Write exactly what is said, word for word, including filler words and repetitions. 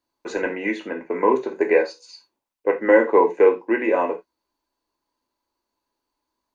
was an amusement for most of the guests, but Mirko felt really out of